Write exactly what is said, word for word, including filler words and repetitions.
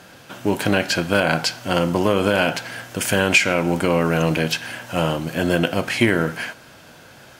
will connect to that. Uh, below that, the fan shroud will go around it, um, and then up here